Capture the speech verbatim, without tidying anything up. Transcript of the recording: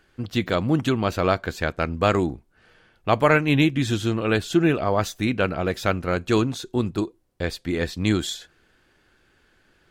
jika muncul masalah kesehatan baru. Laporan ini disusun oleh Sunil Awasthi dan Alexandra Jones untuk S B S News.